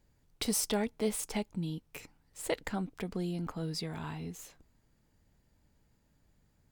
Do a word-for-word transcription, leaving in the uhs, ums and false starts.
To start this technique, sit comfortably and close your eyes.